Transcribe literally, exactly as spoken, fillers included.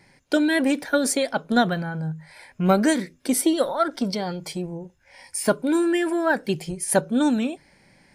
تو میں بھی تھا اسے اپنا بنانا، مگر کسی اور کی جان تھی وہ، سپنوں میں وہ آتی تھی، سپنوں میں